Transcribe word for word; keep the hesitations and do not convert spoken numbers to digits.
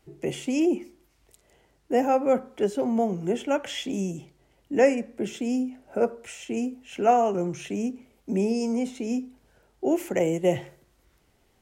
løypeski. Det har vært så mange slags ski. Løypeski, hoppski, slalomski, miniski og flere.